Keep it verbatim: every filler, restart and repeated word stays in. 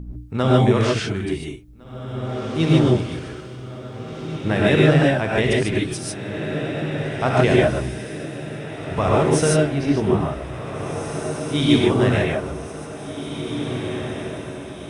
На умерших людей и на убитых. Наверное, опять придется отрядом бороться из тумана и его нарядом.